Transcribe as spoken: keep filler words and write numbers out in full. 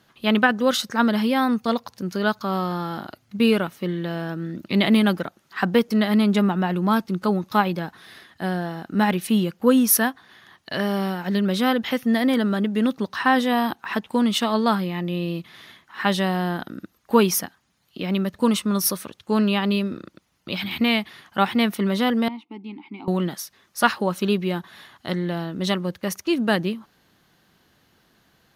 يعني بعد ورشة العمل هي انطلقت انطلاقة كبيرة في إن أنا نقرأ. حبيت إن أنا نجمع معلومات، نكون قاعدة معرفية كويسة على المجال، بحيث إن أنا لما نبي نطلق حاجة حتكون إن شاء الله يعني حاجة كويسة، يعني ما تكونش من الصفر، تكون يعني يعني إحنا راحنا في المجال ماش بادين إحنا أول ناس. صح هو في ليبيا المجال بودكاست كيف بادي